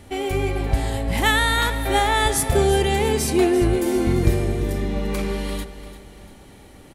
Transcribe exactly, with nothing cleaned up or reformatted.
half as good as you.